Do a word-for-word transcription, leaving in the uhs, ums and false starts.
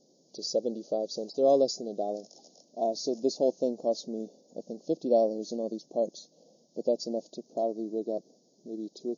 to seventy-five cents. They're all less than a dollar. Uh, so this whole thing cost me, I think, fifty dollars in all these parts. But that's enough to probably rig up maybe two or